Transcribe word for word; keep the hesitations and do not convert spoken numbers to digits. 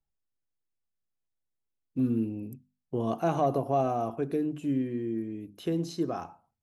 嗯，我爱好的话会根据天气吧。